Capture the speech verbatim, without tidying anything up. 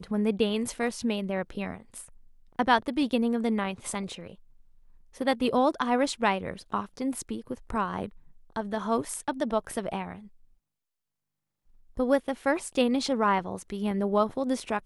when the Danes first made their appearance, about the beginning of the ninth century, so that the old Irish writers often speak with pride of the hosts of the books of Erin. But with the first Danish arrivals began the woeful destruction